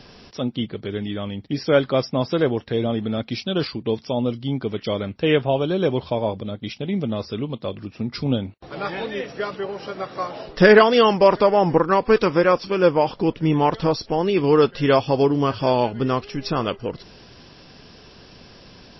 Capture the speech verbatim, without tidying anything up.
Ծնկի կբերեն Իրանին։ Իսրայել կացն ասել է, որ Թեհրանի բնակիչները շուտով ծանր գին կվճարեն, թեև հավելել է, որ խաղաղ բնակիչներին վնասելու մտադրություն չունեն։ Թեհրանի ամբարտավան բռնապետը վերածվել է վախկոտ մի մարդասպանի, որը թիրախավորում է խաղաղ բնակչությանը։